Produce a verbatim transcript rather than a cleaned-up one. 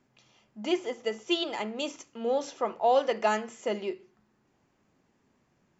This is the scene I missed most from all the guns salute.